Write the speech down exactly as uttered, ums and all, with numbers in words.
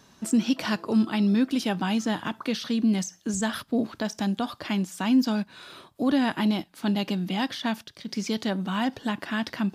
Das ist ein Hickhack um ein möglicherweise abgeschriebenes Sachbuch, das dann doch keins sein soll, oder eine von der Gewerkschaft kritisierte Wahlplakatkampagne